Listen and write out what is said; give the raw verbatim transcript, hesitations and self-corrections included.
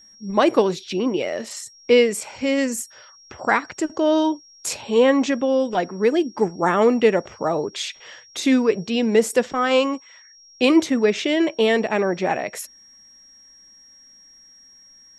Michael's genius is his practical, tangible, like really grounded approach to demystifying intuition and energetics.